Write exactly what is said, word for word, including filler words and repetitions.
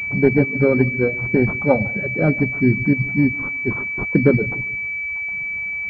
begin building the spacecraft at altitude to improve its stability.